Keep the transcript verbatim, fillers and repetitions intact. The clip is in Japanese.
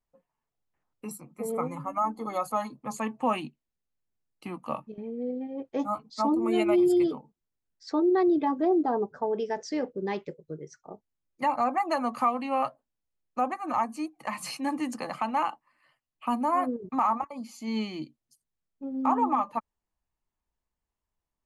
です、ですかね。花っていうか野菜、野菜っぽいっていうか、えー、え、な、なんそんなとも言えないんですけに、ど。そんなにラベンダーの香りが強くないってことですか？いや、ラベンダーの香りは、ラベンダーの味、味なんていうんですかね。花、花、うん、まあ甘いし、うアロマん。は